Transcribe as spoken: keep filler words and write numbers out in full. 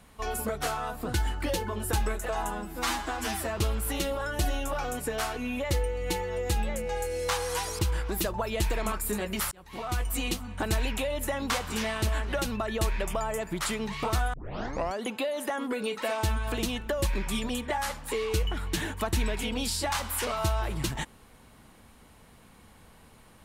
Broke off, good bungs and broke off. I'm in seven, see one, see one, so yeah. We say why you to the max in this party, and all the girls them getting on. Done buy out the bar every drink bar. All the girls them bring it on, fling it up and give me that. Eh. Fatima give me shots, so